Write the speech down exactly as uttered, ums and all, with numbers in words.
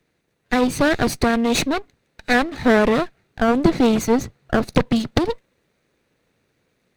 I saw astonishment and horror on the faces of the people